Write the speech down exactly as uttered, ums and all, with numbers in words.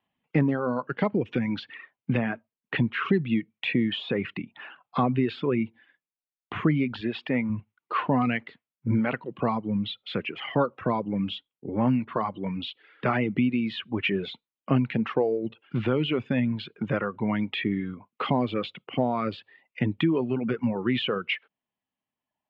And there are a couple of things that contribute to safety. Obviously, pre-existing chronic medical problems such as heart problems, lung problems, diabetes, which is uncontrolled. Those are things that are going to cause us to pause and do a little bit more research.